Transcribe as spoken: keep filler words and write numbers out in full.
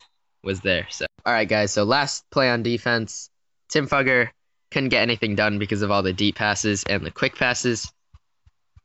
was there. So, all right, guys. So last play on defense, Tim Fugger couldn't get anything done because of all the deep passes and the quick passes.